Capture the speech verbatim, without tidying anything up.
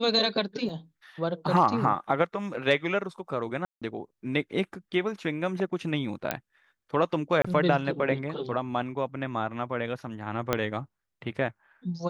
वगैरह करती है, वर्क हाँ करती है वो? हाँ, अगर तुम रेगुलर उसको करोगे ना, देखो ने- एक केवल च्युइंगम से कुछ नहीं होता है। थोड़ा तुमको एफर्ट डालने बिल्कुल पड़ेंगे, बिल्कुल। थोड़ा मन को अपने मारना पड़ेगा, समझाना पड़ेगा। ठीक है।